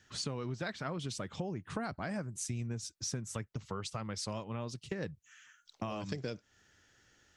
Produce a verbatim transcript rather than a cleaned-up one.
So it was actually, I was just like, holy crap, I haven't seen this since like the first time I saw it when I was a kid. Um, well, I think that